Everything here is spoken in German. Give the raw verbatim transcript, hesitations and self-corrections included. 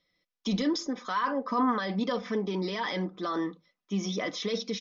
Die dümmsten Fragen kommen mal wieder von den Lehrämtlern, die sich als schlechte